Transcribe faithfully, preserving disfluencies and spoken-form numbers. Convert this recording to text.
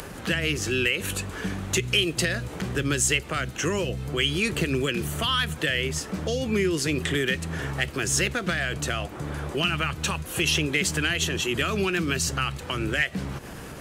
days left to enter the Mazeppa draw, where you can win five days, all meals included, at Mazeppa Bay Hotel, one of our top fishing destinations. You don't want to miss out on that.